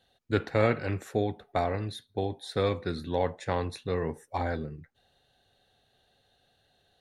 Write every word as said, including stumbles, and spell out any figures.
The third and fourth Barons both served as Lord Chancellor of Ireland.